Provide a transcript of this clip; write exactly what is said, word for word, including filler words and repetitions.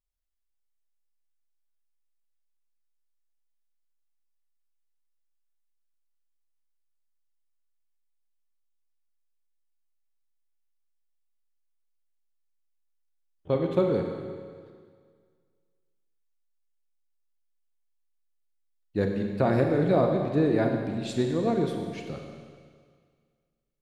Tabii tabii. Ya bir tane hem öyle abi, bir de yani bilinçleniyorlar ya sonuçta.